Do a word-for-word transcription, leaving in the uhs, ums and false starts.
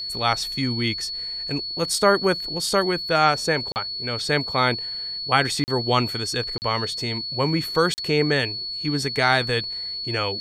the last few weeks. And let's start with we'll start with uh, Sam Klein. You know, Sam Klein, wide receiver one for this Ithaca Bombers team. When we first came in, he was a guy that, you know,